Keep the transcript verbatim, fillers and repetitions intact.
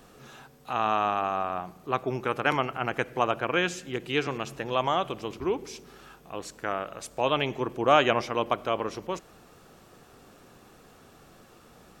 La concretarem en aquest pla de carrers i aquí és on estenc la mà a tots els grups, els que es poden incorporar, ja no serà el pacte de pressupost,